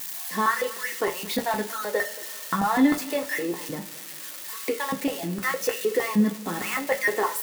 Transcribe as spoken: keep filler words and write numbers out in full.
ധാറിൽ പോയി പരീക്ഷ നടത്തുന്നത് ആലോചിക്കാൻ കഴിയുന്നില്ല. കുട്ടികളൊക്കെ എന്താ ചെയ്യുക എന്ന് പറയാൻ പറ്റാത്ത അവസ്ഥ.